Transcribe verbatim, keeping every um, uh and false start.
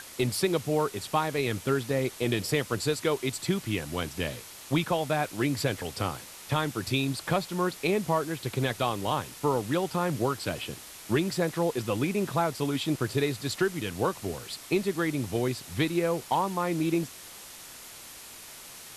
In Singapore, it's five a m Thursday, and in San Francisco, it's two p m Wednesday. We call that RingCentral time. Time for teams, customers, and partners to connect online for a real-time work session. RingCentral is the leading cloud solution for today's distributed workforce, integrating voice, video, online meetings,